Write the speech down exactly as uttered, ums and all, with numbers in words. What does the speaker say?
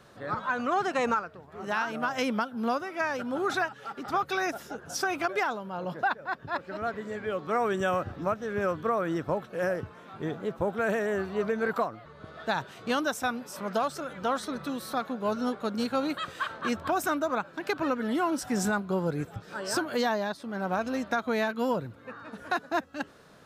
A Mlodega je imala to? Da, ima, i Mlodega i muža i Tvoklet, sve je gambjalo malo. Mladen je bio od Brovinja, Mladen je bio od Brovinja i Tvoklet je bio Amerikan. Da, i onda sam, smo došli, došli tu svaku godinu kod njihovih i poznam dobro, neke polomiljonski znam govoriti. Ja, ja su me navadili i tako ja govorim.